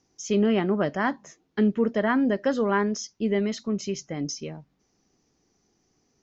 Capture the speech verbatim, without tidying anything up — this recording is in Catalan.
Si no hi ha novetat, en portaran de casolans i de més consistència.